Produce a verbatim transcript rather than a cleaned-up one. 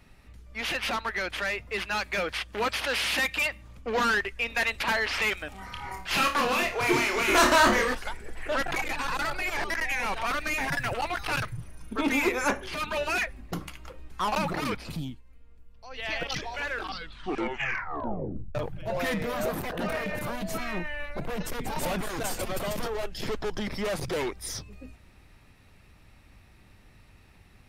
You said summer goats, right? Is not goats. What's the second word in that entire statement? Summer what? Wait, wait, wait. wait repeat. I don't think I heard it enough. I don't think I heard it enough. One more time. Repeat it. Summer what? Oh, goats. Oh, yeah, it's better. Okay, girls, I fucking played three two. I played two two. One second, another one triple D P S goats.